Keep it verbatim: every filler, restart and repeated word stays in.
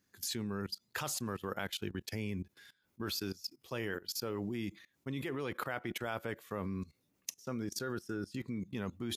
consumers, customers were actually retained versus players. So we, when you get really crappy traffic from some of these services, you can, you know, boost